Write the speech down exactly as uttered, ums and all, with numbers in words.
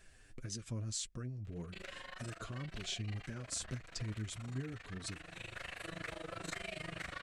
as if on a springboard, and accomplishing without spectators miracles of